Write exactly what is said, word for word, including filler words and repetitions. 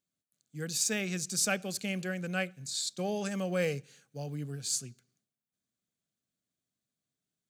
You're to say his disciples came during the night and stole him away while we were asleep.